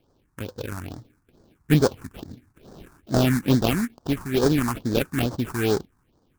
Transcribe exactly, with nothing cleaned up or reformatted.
äh, Bilder öffnen können. Ähm, und dann gehst du dir irgendwann nach dem Lab meistens so